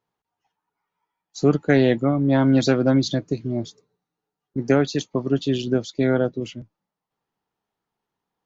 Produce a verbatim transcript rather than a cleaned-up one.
"Córka jego miała mnie zawiadomić natychmiast, gdy ojciec powróci z żydowskiego ratusza."